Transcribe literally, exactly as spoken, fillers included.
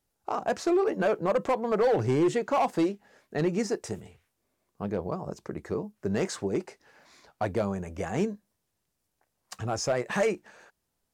Oh, absolutely, no, not a problem at all. Here's your coffee. And he gives it to me. I go, well, that's pretty cool. The next week, I go in again and I say, hey,